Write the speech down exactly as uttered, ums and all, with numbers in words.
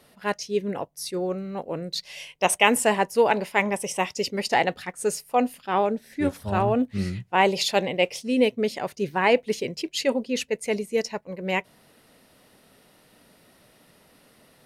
operativen Optionen. Und das Ganze hat so angefangen, dass ich sagte, ich möchte eine Praxis von Frauen für Für Frauen. Frauen, Mhm. weil ich schon in der Klinik mich auf die weibliche Intimchirurgie spezialisiert habe und gemerkt